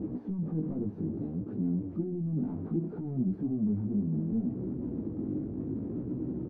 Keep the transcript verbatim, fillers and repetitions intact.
슬럼프에 빠졌을 때 그냥 끌리는 아프리카 미술 공부를 하게 됐는데